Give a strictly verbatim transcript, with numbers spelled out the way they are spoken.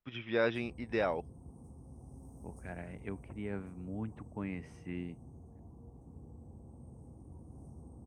de viagem ideal? Pô, cara, eu queria muito conhecer